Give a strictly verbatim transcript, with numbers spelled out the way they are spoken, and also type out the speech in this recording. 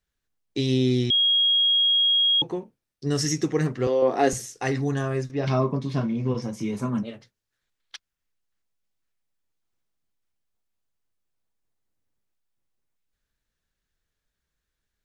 Y poco, no sé si tú, por ejemplo, has alguna vez viajado con tus amigos así de esa manera.